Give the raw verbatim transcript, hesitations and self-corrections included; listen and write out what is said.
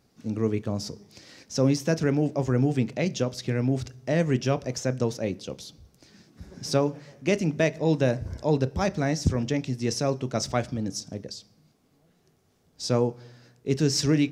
in Groovy console. So instead remove, of removing eight jobs, he removed every job except those eight jobs. So getting back all the, all the pipelines from Jenkins D S L took us five minutes, I guess. So it was really